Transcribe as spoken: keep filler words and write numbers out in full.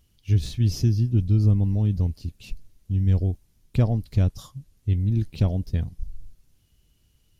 Je suis saisi de deux amendements identiques, numéros quarante-quatre et mille quarante et un.